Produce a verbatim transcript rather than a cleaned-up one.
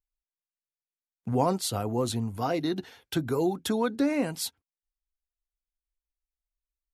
Once I was invited to go to a dance.